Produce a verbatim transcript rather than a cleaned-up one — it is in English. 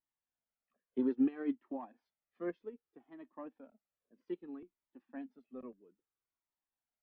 He was married twice, firstly to Hannah Crowther and secondly to Frances Littlewood.